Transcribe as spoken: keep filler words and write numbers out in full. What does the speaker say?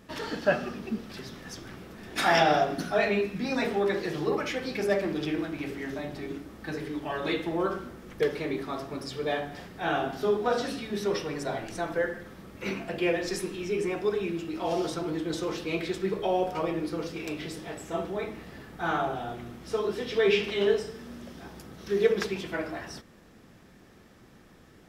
Just mess with you. Um, I mean, being late for work is a little bit tricky because that can legitimately be a fear thing too. Because if you are late for work, there can be consequences for that. Um, so let's just use social anxiety. Sound fair? Again, it's just an easy example to use. We all know someone who's been socially anxious. We've all probably been socially anxious at some point. Um, so the situation is, you're giving a speech in front of class.